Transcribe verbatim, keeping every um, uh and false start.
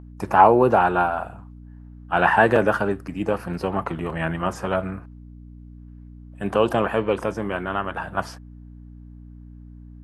تتعود على على حاجة دخلت جديدة في نظامك اليوم. يعني مثلا انت قلت انا بحب التزم بان انا اعمل نفس